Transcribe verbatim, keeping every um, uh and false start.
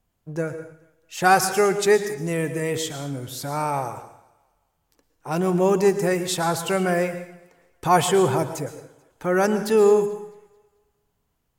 The Shastrochit Nirdesh Anusar Anumodite Shastrame Pashu Hatya Parantu